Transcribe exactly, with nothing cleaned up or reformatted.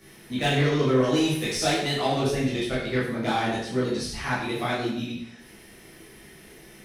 You got to hear a little bit of relief, excitement, all those things you'd expect to hear from a guy that's really just happy to finally be